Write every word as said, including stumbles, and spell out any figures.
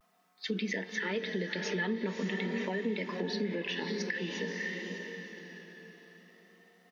Zu dieser Zeit litt das Land noch unter den Folgen der großen Wirtschaftskrise.